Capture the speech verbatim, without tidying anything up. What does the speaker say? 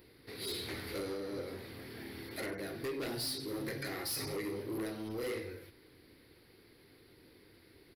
uh, rada bebas urang teh ka sahoyong urang we